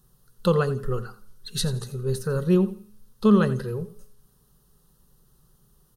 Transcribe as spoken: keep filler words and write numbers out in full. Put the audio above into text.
tot l'any plora. Si Sant Silvestre riu, tot l'any riu.